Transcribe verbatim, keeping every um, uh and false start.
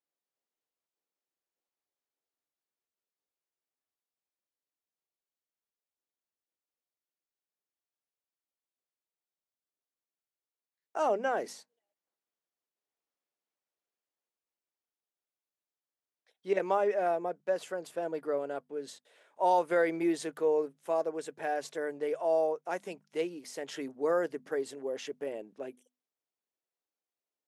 Oh, nice. Yeah, my uh, my best friend's family growing up was all very musical. Father was a pastor, and they all I think they essentially were the praise and worship band. Like